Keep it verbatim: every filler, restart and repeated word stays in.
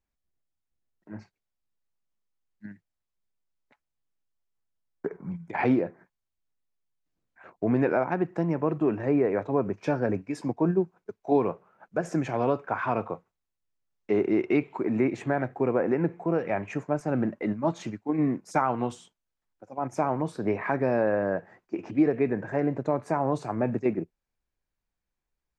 إمم. إمم. دي حقيقة. ومن الألعاب التانية برضه اللي هي يعتبر بتشغّل الجسم كُلّه، الكورة، بس مش عضلات كحركة. آآ آآ إيه الك ليه اشمعنى الكورة بقى؟ لإن الكورة يعني شوف مثلًا من الماتش بيكون ساعة ونُص، فطبعًا ساعة ونُص دي حاجة ك كبيرة جدًا، تخيّل أنت تقعد ساعة ونُص عمّال بتجري.